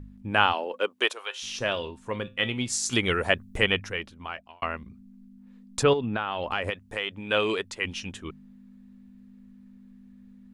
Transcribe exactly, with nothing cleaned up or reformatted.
Now, a bit of a shell from an enemy slinger had penetrated my arm. Till now I had paid no attention to it.